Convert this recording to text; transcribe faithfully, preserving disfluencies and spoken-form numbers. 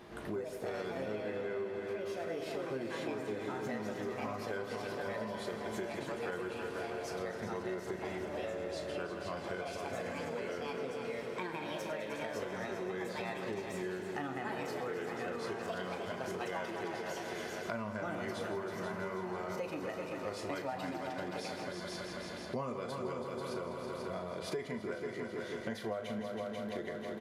with the negative content of your contest and also the fifty subscribers. So I think I'll do a fifty uh, subscriber contest. And uh, so I'm going to give away some cool gear. I don't have any use for it. I don't have any use for it, and I know uh, us like-minded types. One of us will. So uh, stay tuned for that. Thanks for watching. Take care.